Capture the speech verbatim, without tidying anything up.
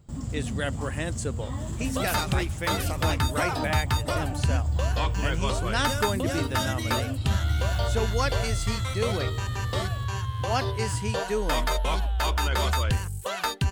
is reprehensible. He's got three fingers like right back at himself. And he's not going to be the nominee. So what is he doing? What is he doing?